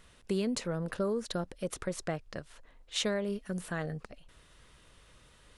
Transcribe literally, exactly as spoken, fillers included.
The interim closed up its perspective, surely and silently.